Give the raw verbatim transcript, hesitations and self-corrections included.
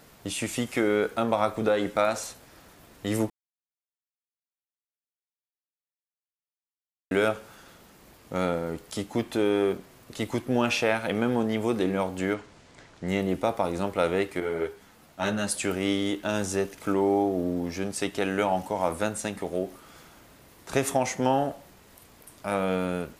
Il suffit qu'un barracuda y passe, il vous leurre euh, qui, coûte, euh, qui coûte moins cher, et même au niveau des leurres dures, n'y allez pas par exemple avec euh, un Asturi, un Z-Claw ou je ne sais quelle leurre encore à vingt-cinq euros. Très franchement, euh,